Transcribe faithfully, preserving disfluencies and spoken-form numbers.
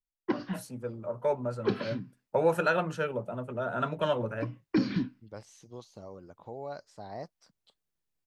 في الارقام مثلا، فاهم؟ هو في الاغلب مش هيغلط، انا في الأغلب انا ممكن اغلط عادي. بس بص هقول لك، هو ساعات